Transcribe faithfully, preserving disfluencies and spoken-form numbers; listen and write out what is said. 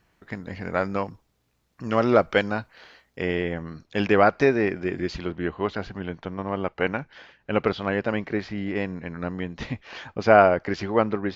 que en general no, no vale la pena. eh, el debate de, de- de si los videojuegos se hacen violentos o no, no vale la pena. En lo personal, yo también crecí en, en un ambiente, o sea, crecí jugando